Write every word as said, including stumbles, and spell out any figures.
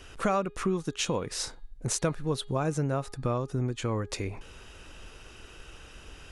The crowd approved the choice, and Stumpy was wise enough to bow to the majority.